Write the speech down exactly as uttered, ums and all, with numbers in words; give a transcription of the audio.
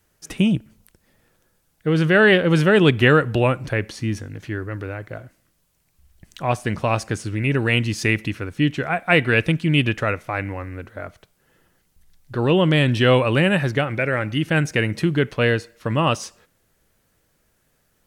team. It was a very, it was a very LeGarrette Blount type season, if you remember that guy. Austin Kloska says, we need a rangy safety for the future. I, I agree. I think you need to try to find one in the draft. Gorilla Man Joe, Atlanta has gotten better on defense, getting two good players from us.